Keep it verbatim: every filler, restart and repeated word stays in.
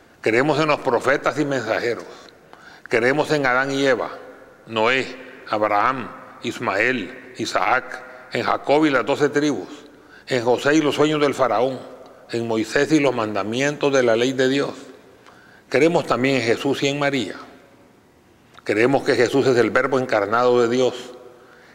Creemos en los profetas y mensajeros. Creemos en Adán y Eva, Noé, Abraham, Ismael, Isaac, en Jacob y las doce tribus, en José y los sueños del faraón, en Moisés y los mandamientos de la ley de Dios. Creemos también en Jesús y en María. Creemos que Jesús es el Verbo encarnado de Dios,